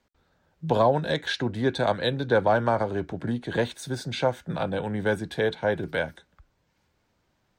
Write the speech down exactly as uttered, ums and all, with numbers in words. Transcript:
Brauneck studierte am Ende der Weimarer Republik Rechtswissenschaften an der Universität Heidelberg.